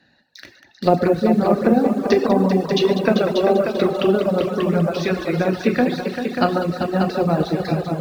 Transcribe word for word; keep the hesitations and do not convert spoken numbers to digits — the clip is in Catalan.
La present ordre té com a objecte regular l'estructura de les programacions didàctiques en l'ensenyança bàsica.